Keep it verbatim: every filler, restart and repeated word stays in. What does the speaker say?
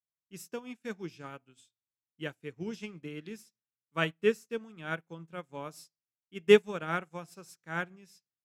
estão enferrujados, e a ferrugem deles vai testemunhar contra vós e devorar vossas carnes